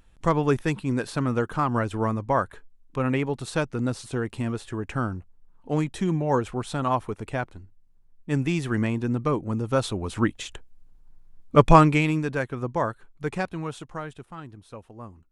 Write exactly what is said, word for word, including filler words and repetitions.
probably thinking that some of their comrades were on the bark, but unable to set the necessary canvas to return. Only two Moors were sent off with the captain, and these remained in the boat when the vessel was reached. Upon gaining the deck of the bark, the captain was surprised to find himself alone.